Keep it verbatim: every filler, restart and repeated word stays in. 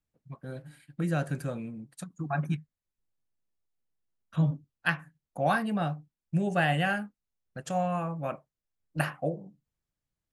Hoặc là bây giờ thường thường trong chỗ bán thịt không à, có nhưng mà mua về nhá là cho vào đảo,